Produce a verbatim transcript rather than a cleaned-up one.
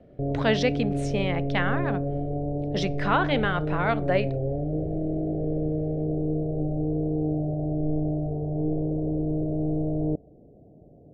projet qui me tient à cœur, j'ai carrément peur d'être